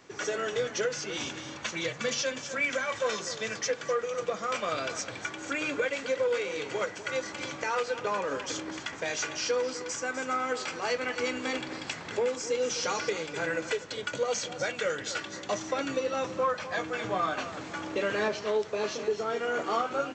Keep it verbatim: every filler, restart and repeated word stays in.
Center, New Jersey. Free admission, free raffles, win a trip for to Bahamas. Free wedding giveaway worth fifty thousand dollars. Fashion shows, seminars, live entertainment, wholesale shopping, one hundred fifty plus vendors. A fun mela for everyone. International fashion designer Anand